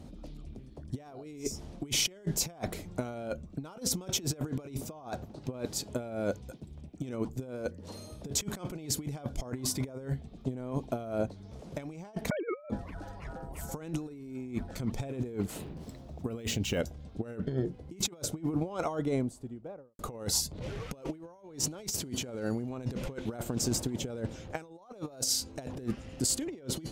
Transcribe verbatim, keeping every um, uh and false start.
Yeah, we we shared tech, uh, not as much as everybody thought, but uh, you know, the the two companies, we'd have parties together, you know, uh, and we had kind of a friendly, competitive relationship where each of us, we would want our games to do better, of course, but we were always nice to each other, and we wanted to put references to each other. And a lot of us at the, the studios, we